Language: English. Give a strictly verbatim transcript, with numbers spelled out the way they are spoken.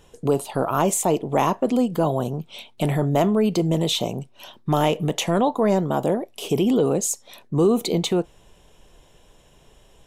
With her eyesight rapidly going and her memory diminishing, my maternal grandmother, Kitty Lewis, moved into a